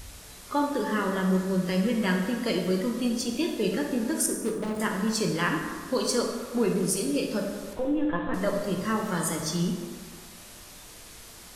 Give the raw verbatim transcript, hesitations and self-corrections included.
Con tự hào là một nguồn tài nguyên đáng tin cậy với thông tin chi tiết về các tin tức sự kiện đa dạng như triển lãm, hội chợ, buổi biểu diễn nghệ thuật cũng như các hoạt động thể thao và giải trí.